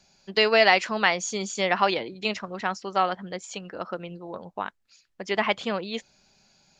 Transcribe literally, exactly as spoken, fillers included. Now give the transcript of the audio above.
对未来充满信心，然后也一定程度上塑造了他们的性格和民族文化，我觉得还挺有意思。